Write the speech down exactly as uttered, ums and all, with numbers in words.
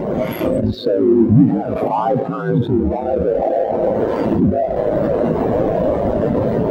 And so you have five times the Bible.